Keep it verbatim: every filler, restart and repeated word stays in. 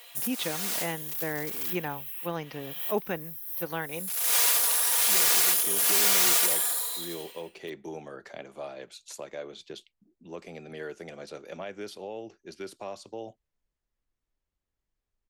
teach them, and they're, you know, willing to open to learning. Yeah, it was, it was giving me like real okay boomer kind of vibes. It's like I was just looking in the mirror thinking to myself, am I this old? Is this possible?